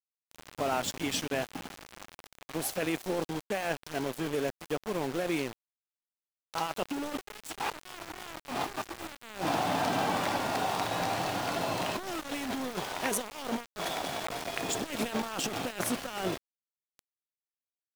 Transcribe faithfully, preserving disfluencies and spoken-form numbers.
Balázs későre rossz felé fordult el, nem az ővé lett így a korong levén. Át a túló. Hol indul ez a harmad, és negyven másodperc után